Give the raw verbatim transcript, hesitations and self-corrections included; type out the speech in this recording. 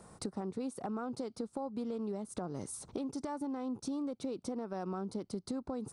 Two countries amounted to four billion U S dollars. In two thousand nineteen, the trade turnover amounted to two point